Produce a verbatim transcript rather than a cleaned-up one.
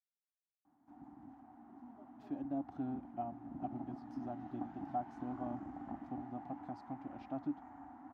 Für Ende April ähm, haben wir sozusagen den Betrag selber von unserem Podcast-Konto erstattet.